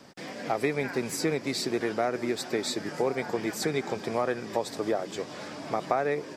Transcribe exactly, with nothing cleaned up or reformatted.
Avevo intenzione, dissi, di rivelarvi io stesso e di pormi in condizione di continuare il vostro viaggio, ma pare